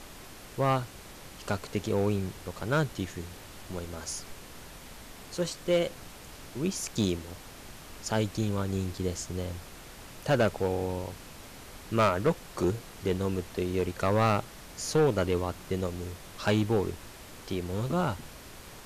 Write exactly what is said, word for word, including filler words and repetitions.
は比較的多いのかなっていうふうに思います。そしてウイスキーも最近は人気ですね。ただこうまあロックで飲むというよりかはソーダで割って飲むハイボールっていうものが